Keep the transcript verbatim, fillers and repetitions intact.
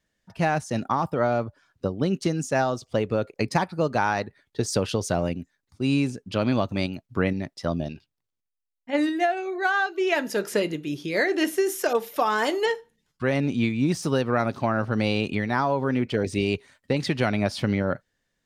podcast and author of the LinkedIn Sales Playbook, a tactical guide to social selling. Please join me in welcoming Brynne Tillman. Hello, Robbie. I'm so excited to be here. This is so fun. Brynne, you used to live around the corner from me. You're now over in New Jersey. Thanks for joining us from your